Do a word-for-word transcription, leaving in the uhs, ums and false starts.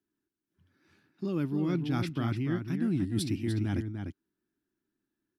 Hello, everyone. Hello, everyone. Josh Brown here. I know you're used to hearing that.